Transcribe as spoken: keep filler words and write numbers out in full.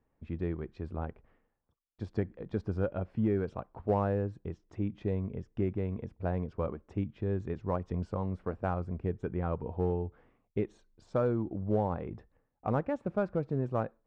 you do, which is like, just to just as a, a few, it's like choirs, it's teaching, it's gigging, it's playing, it's work with teachers, it's writing songs for a thousand kids at the Albert Hall. It's so wide. And I guess the first question is like,